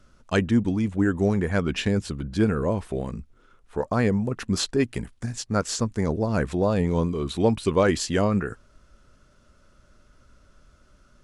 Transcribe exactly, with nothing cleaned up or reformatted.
I do believe we are going to have the chance of a dinner off one, for I am much mistaken if that's not something alive lying on those lumps of ice yonder.